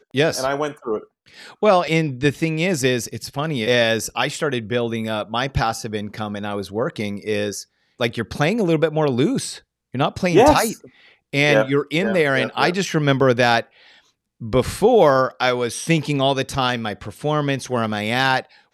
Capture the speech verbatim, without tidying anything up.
Yes. And I went through it. Well, and the thing is, is it's funny as I started building up my passive income and I was working is like, you're playing a little bit more loose. You're not playing yes. tight and yep. you're in yep. there. And yep. I just remember that before I was thinking all the time, my performance, where am I at?